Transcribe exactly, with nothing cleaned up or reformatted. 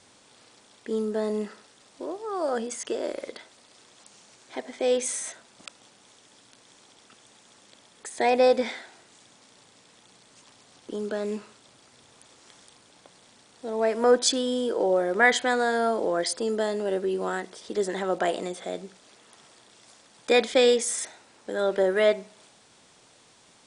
Bean Bun. Oh, he's scared. Happy face. Excited. Bean Bun. Little white mochi or marshmallow or steam bun, whatever you want. He doesn't have a bite in his head. Dead face with a little bit of red